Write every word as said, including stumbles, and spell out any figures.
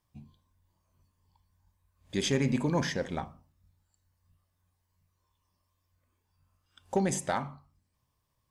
Piacere di conoscerla. Come sta?